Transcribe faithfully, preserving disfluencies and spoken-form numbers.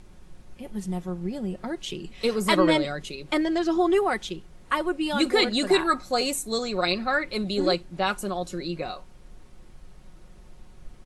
it was never really Archie. It was never and really then, Archie. And then there's a whole new Archie. I would be on you board could You for could that. replace Lily Reinhart and be mm-hmm. like, that's an alter ego.